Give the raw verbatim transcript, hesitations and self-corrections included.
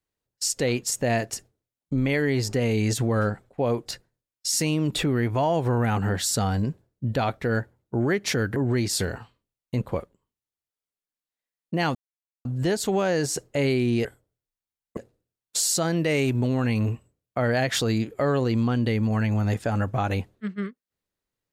states that Mary's days were, quote, seemed to revolve around her son, Doctor Richard Reeser, end quote. Now, this was a Sunday morning, or actually early Monday morning when they found her body. Mm-hmm.